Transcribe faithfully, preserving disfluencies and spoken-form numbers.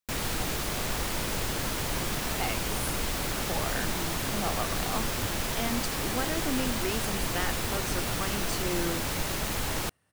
eggs for canola oil. And what are the main reasons that folks are pointing to